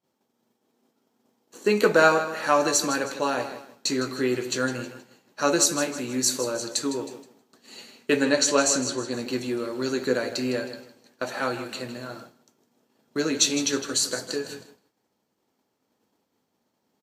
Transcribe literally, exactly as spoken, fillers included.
Think about how this might apply to your creative journey, how this might be useful as a tool. In the next lessons, we're going to give you a really good idea of how you can uh, really change your perspective